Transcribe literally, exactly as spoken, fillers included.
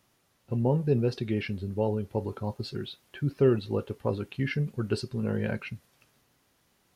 Among the investigations involving public officers, two-thirds led to prosecution or disciplinary action.